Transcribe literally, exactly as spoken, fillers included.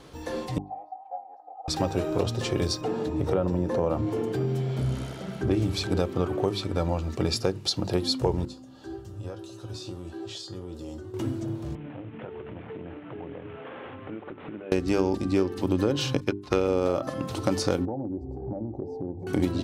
Смотреть просто через экран монитора. Да и всегда под рукой, всегда можно полистать, посмотреть, вспомнить яркий, красивый, счастливый день. Вот так вот мы с ними погуляли. Плюс, как всегда, я делал и делать буду дальше. Это в конце альбома есть маленькая ссылка в виде